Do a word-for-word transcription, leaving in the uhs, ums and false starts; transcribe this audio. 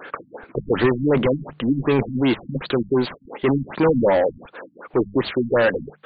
The provision against using heavy substances in snowballs was disregarded.